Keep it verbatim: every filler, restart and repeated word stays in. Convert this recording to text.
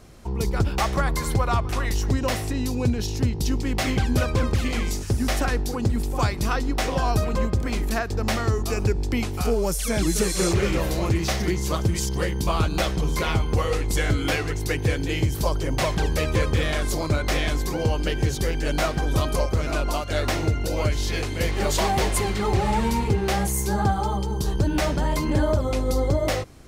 I practice what I preach. We don't see you in the street. You be beating up them keys. You type when you fight. How you blog when you beef? Had the murder the beat for a sense. We take a lead on these streets. Watch me scrape my knuckles. Got words and lyrics. Make your knees fucking buckle. Make you dance on a dance floor. Make you scrape your knuckles. I'm talking about that rude boy shit. Make you buckle. Try to take away my soul, but nobody knows.